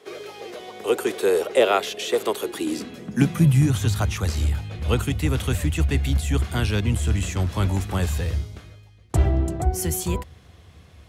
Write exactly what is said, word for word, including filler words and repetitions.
Recruteur, R H, chef d'entreprise. Le plus dur, ce sera de choisir. Recrutez votre future pépite sur un jeune une solution point gouv point F R. Ceci est...